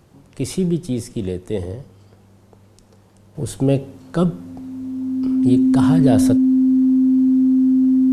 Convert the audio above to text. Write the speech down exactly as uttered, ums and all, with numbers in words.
किसी भी चीज़ की लेते हैं उसमें कब ये कहा जा सकता